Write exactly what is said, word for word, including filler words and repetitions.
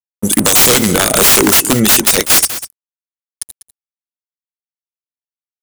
und überzeugender als der ursprüngliche Text.